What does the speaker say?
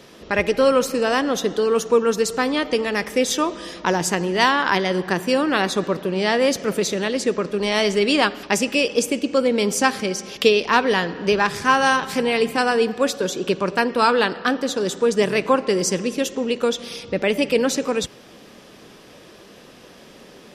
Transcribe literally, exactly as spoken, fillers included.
para que todos los ciudadanos en todos los pueblos de España tengan acceso a la sanidad, a la educación, a las oportunidades profesionales y oportunidades de vida. Así que este tipo de mensajes que hablan de bajada generalizada de impuestos y que, por tanto, hablan antes o después de recorte de servicios públicos, me parece que no se corresponde.